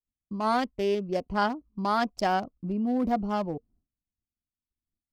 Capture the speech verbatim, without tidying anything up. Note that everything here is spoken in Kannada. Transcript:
ಮಾ ತೇ ವ್ಯಥಾ ಮಾ ಚ ವಿಮೂಢಭಾವೋ।